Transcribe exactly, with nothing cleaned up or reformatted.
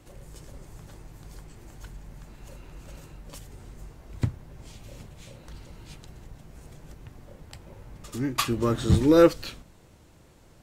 Two boxes left.